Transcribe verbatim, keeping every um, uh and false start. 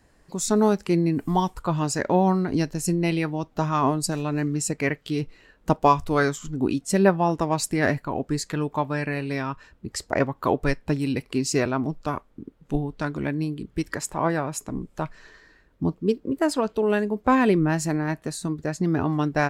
Kun sanoitkin, niin matkahan se on, ja tässä neljä vuottahan on sellainen, missä kerkkii tapahtua joskus niin kuin itselle valtavasti ja ehkä opiskelukavereille ja miksipä ei vaikka opettajillekin siellä, mutta puhutaan kyllä niinkin pitkästä ajasta. Mutta, mutta mit, mitä sulle tulee niin kuin päällimmäisenä, että jos sun pitäisi nimenomaan tämä